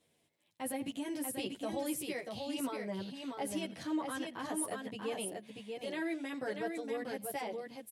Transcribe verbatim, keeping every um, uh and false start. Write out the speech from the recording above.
As I began to speak, the Holy Spirit came on them as he had come on us at the beginning. Then I remembered what the Lord had said.